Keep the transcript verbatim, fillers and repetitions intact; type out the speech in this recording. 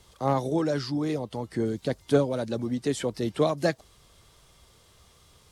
un rôle à jouer en tant qu'acteur voilà, de la mobilité sur le territoire.